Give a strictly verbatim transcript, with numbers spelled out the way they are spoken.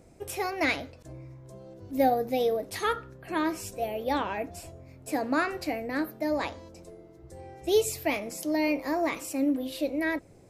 until night, though they would talk across their yards till Mom turned off the light. These friends learned a lesson we should not